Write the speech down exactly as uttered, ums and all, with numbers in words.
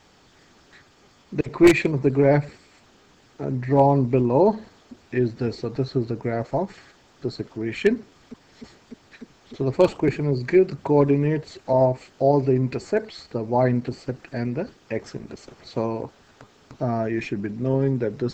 The equation of the graph uh, drawn below is this. So this is the graph of this equation. So the first question is, give the coordinates of all the intercepts, the y-intercept and the x-intercept. So uh, you should be knowing that this